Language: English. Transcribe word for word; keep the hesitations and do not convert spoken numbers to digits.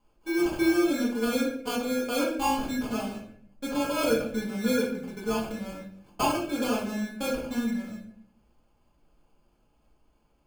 The machine is a great, ugly, old-fashioned tank, which will always be removed into the document, always without any first time.